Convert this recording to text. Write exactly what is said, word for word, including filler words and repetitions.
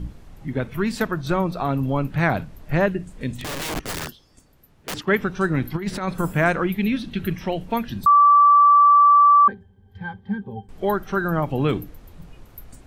You've got three separate zones on one pad, head and two triggers. It's great for triggering three sounds per pad, or you can use it to control functions, tap tempo, or triggering off a loop.